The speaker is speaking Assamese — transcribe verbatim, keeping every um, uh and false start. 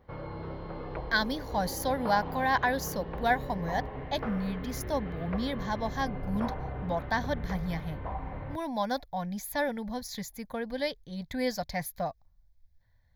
আমি শস্য ৰোৱা কৰা আৰু চপোৱাৰ সময়ত এক নিৰ্দিষ্ট বমিৰ ভাৱ অহা গোন্ধ বতাহত ভাহি আহে। মোৰ মনত অনিচ্ছাৰ অনুভৱ সৃষ্টি কৰিবলৈ এইটোৱেই যথেষ্ট।